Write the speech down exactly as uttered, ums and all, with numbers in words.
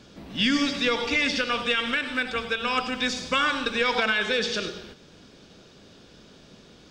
use the occasion of the amendment of the law to disband the organization